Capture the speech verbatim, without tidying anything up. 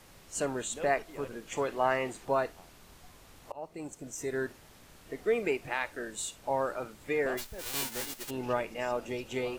some respect for the Detroit Lions, but all things considered, the Green Bay Packers are a very good team right now, J J.